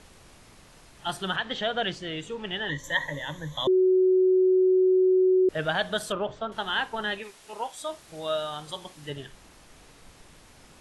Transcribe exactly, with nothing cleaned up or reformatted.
اصل محدش هيقدر يسوق من هنا للساحل يا عم انت. يبقى هات بس الرخصه انت معاك وانا هجيب الرخصه وهنظبط الدنيا.